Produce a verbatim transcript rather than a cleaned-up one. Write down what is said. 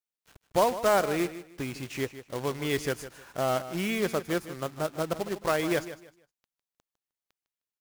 Полторы тысячи в месяц. И, соответственно, напомню, проезд